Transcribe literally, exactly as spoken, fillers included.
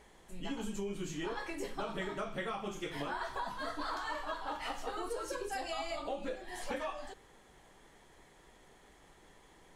이게 무슨 좋은 소식이에요? 아, 그죠? 난, 배, 난 배가 아파 죽겠구만. 좋은 소식이잖아요. 어, 배, 배가